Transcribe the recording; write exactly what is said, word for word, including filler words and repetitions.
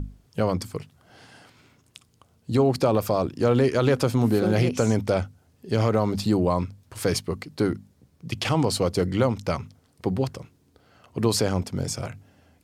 Jag var inte full. Jag åkte i alla fall. Jag, le- jag letade för mobilen. Full jag hittade den inte. Jag hörde av mig till Johan på Facebook. Du, det kan vara så att jag glömt den på båten. Och då säger han till mig så här.